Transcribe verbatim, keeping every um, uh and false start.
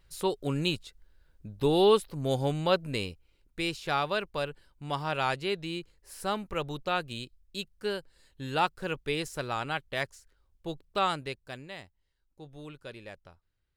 सौ उन्नी च, दोस्त मोहम्मद ने पेशावर पर महाराजे दी संप्रभुता गी इक लक्ख रपेऽ सलाना टैक्स भुगतान दे कन्नै कबूल करी लैता।